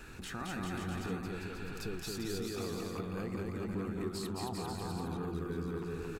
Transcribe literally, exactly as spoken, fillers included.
trying to, to, to see a, a, a negative number get smaller.